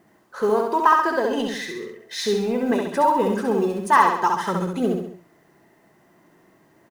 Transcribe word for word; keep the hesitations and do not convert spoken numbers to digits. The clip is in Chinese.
和多巴哥的历史始于美洲原住民在岛上的定居。